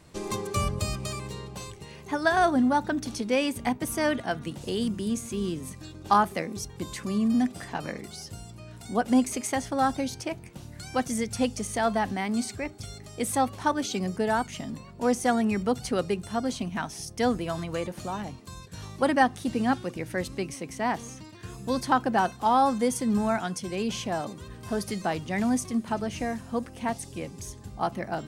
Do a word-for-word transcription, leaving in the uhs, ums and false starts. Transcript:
Hello and welcome to today's episode of the A B Cs, Authors Between the Covers. What makes successful authors tick? What does it take to sell that manuscript? Is self-publishing a good option? Or is selling your book to a big publishing house still the only way to fly? What about keeping up with your first big success? We'll talk about all this and more on today's show, hosted by journalist and publisher Hope Katz Gibbs, author of